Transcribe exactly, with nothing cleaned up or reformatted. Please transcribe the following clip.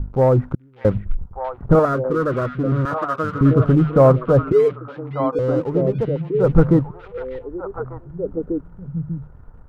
poi scrivere tra l'altro ragazzi in questo discorso è che eh, ovviamente perché